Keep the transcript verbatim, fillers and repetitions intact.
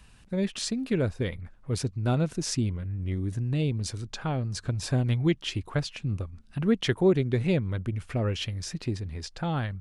The most singular thing was that none of the seamen knew the names of the towns concerning which he questioned them, and which, according to him, had been flourishing cities in his time.